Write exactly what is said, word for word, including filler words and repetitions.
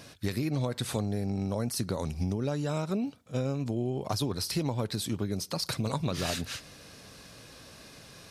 Wir reden heute von den neunziger und Nuller Jahren, äh, wo, ach so, das Thema heute ist übrigens, das kann man auch mal sagen,